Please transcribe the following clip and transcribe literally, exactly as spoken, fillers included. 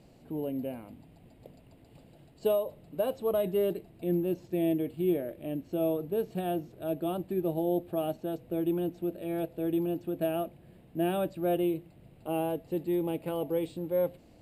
cooling down. So that's what I did in this standard here. And so this has uh, gone through the whole process, thirty minutes with air, thirty minutes without. Now it's ready uh, to do my calibration verification.